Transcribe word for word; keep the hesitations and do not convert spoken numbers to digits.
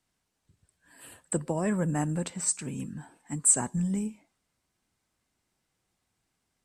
The boy remembered his dream, and suddenly...